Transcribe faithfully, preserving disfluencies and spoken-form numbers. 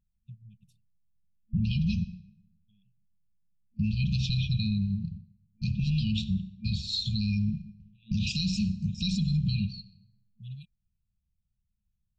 النهارده النهارده بصراحه اتمنى اوصل بس احساسي احساسي بالانجاز.